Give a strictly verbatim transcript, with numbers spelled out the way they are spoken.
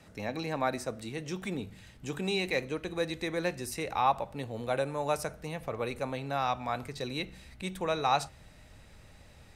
हैं। अगली हमारी सब्जी है जुकिनी। जुकिनी एक एक्जोटिक वेजिटेबल है जिसे आप अपने होम गार्डन में उगा सकते हैं। फरवरी का महीना आप मान के चलिए कि थोड़ा लास्ट